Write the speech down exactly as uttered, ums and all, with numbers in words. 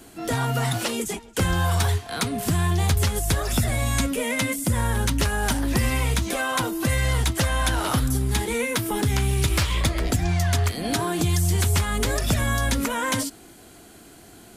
너와 이제 go I'm falling to something sucker Pick your filter 어떤 나를 원해 너의 세상은 canvas